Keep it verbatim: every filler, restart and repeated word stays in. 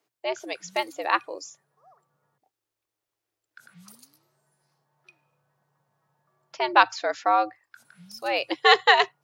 There's some expensive apples. Ten bucks for a frog. Sweet.